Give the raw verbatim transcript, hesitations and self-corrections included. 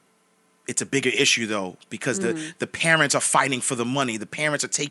It's a bigger issue, though, because mm. the, the parents are fighting for the money. The parents are taking